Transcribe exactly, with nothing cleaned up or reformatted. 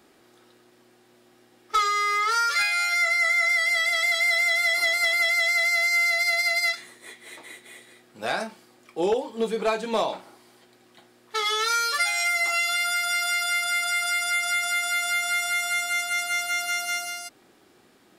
Né? Ou no vibrar de mão.